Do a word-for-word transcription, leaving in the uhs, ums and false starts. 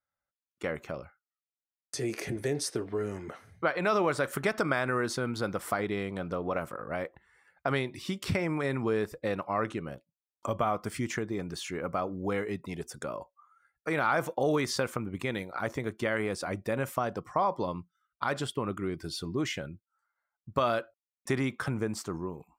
Gary Keller. To convince the room. Right. In other words, like forget the mannerisms and the fighting and the whatever, right? I mean, he came in with an argument about the future of the industry, about where it needed to go. You know, I've always said from the beginning, I think that Gary has identified the problem. I just don't agree with the solution. But did he convince the room?